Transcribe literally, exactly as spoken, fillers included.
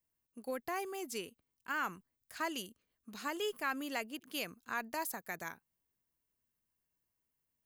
ᱜᱚᱴᱟᱭ ᱢᱮ ᱡᱮ ᱟᱢ ᱠᱷᱟᱹᱞᱤ ᱵᱷᱟᱹᱞᱤ ᱠᱟᱹᱢᱤ ᱞᱟᱹᱜᱤᱫ ᱜᱮᱢ ᱟᱨᱫᱟᱥ ᱟᱠᱟᱫᱟ ᱾